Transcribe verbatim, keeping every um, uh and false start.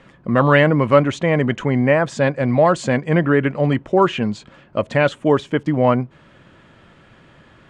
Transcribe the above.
A memorandum of understanding between NAVCENT and MARCENT integrated only portions of Task Force fifty-one